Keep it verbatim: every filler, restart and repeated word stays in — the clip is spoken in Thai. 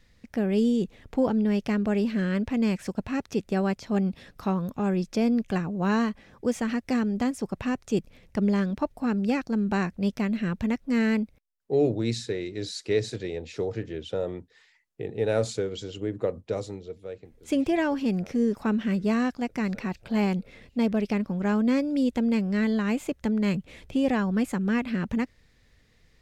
เกอรี่ผู้อำนวยการบริหารแผนกสุขภาพจิตเยาวชนของ Origin กล่าวว่าอุตสาหกรรมด้านสุขภาพจิตกำลังพบความยากลำบากในการหาพนักงาน All we see is scarcity and shortages. Um, in, in our services, we've got dozens of vacant positions. สิ่งที่เราเห็นคือความหายากและการขาดแคลนในบริการของเรานั้นมีตำแหน่งงานหลายสิบตำแหน่งที่เราไม่สามารถหาพนัก